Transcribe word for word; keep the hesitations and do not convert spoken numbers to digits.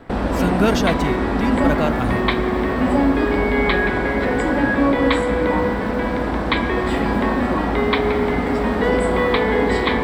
संघर्षाचे तीन प्रकार आहेत.